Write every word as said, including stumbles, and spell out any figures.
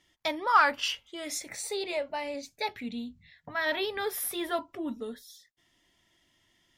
In March he was succeeded by his deputy Marinos Sisopoulos.